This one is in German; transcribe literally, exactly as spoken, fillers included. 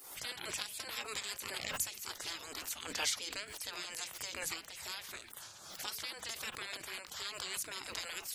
Stadt und Tschechien haben bereits eine Absichtserklärung dazu unterschrieben. Sie wollen sich gegenseitig helfen. Russland liefert momentan kein Gas mehr über Nord